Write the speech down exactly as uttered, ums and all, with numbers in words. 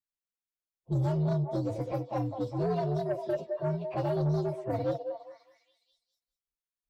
Finalmente los asaltantes logran negociar con el cara herido su arriendo.